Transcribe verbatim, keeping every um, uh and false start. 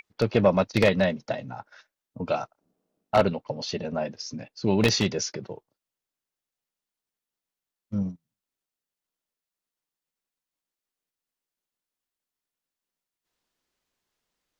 とけば間違いないみたいなのがあるのかもしれないですね。すごい嬉しいですけど。うん。